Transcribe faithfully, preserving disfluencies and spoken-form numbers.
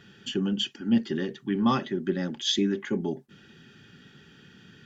instruments permitted it, we might have been able to see the trouble.